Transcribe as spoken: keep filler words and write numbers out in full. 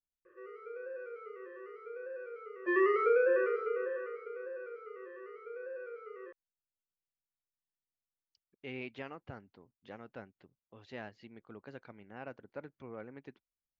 Eh, ya no tanto, ya no tanto. O sea, si me colocas a caminar, a trotar, probablemente